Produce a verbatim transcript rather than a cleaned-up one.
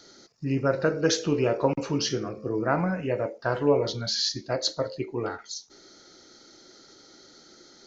Llibertat d'estudiar com funciona el programa i adaptar-lo a les necessitats particulars.